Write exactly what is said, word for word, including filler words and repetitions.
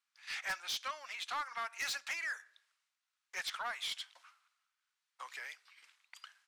And the stone he's talking about isn't Peter. It's Christ. Okay?